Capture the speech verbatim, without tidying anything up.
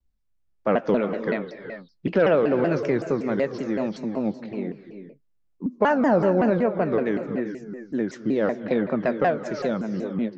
para todo lo que queremos. Y claro, lo bueno es que estos mariachis, digamos, son como que... Bueno, bueno, yo cuando les, les, les fui a contactar, se hicieron amigos míos.